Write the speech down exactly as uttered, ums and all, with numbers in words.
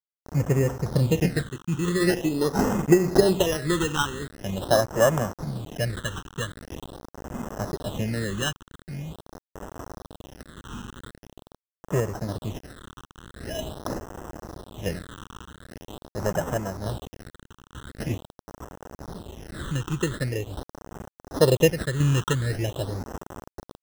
Me encantan las novedades. ¿Me estás creando? ¿Qué me estás haciendo? ¿Haciendo de ya? ¿Qué eres un artista? Sí. Es de Tajanas, ¿no? Sí. Me quito el sombrero. Sobre todo salir de tono de la cadena.